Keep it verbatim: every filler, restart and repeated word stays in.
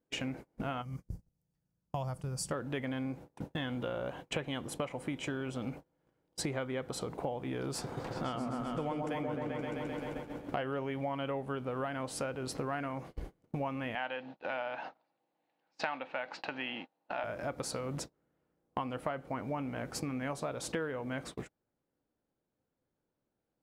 Um, I'll have to start digging in and uh, checking out the special features and see how the episode quality is. Um, the one thing I really wanted over the Rhino set is the Rhino one, they added uh, sound effects to the uh, episodes on their five point one mix, and then they also had a stereo mix, which